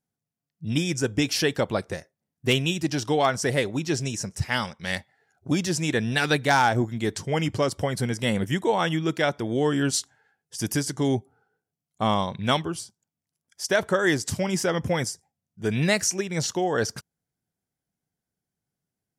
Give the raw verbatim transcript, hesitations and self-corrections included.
needs a big shakeup like that. They need to just go out and say, hey, we just need some talent, man. We just need another guy who can get twenty plus points in this game. If you go out and you look at the Warriors' statistical um, numbers, Steph Curry is twenty-seven points. The next leading scorer is